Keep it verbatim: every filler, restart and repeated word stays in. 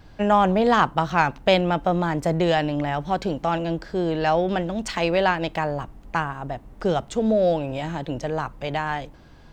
นอนไม่หลับอะค่ะเป็นมาประมาณจะเดือนหนึ่งแล้วพอถึงตอนกลางคืนแล้วมันต้องใช้เวลาในการหลับตาแบบเกือบชั่วโมงอย่างเงี้ยค่ะถึงจะหลับไปได้